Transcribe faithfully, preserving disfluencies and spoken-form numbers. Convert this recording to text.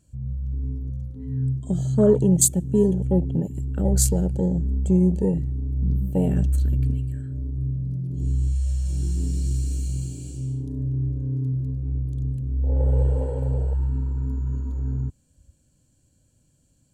Og hold en stabil ryg med afslappede, dybe vejrtrækninger.